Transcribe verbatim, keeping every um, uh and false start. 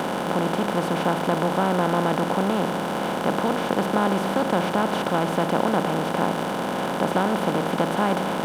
Politikwissenschaftler Bourama Mamadou Koné. Der Putsch ist Malis vierter Staatsstreich seit der Unabhängigkeit. Das Land verliert wieder Zeit,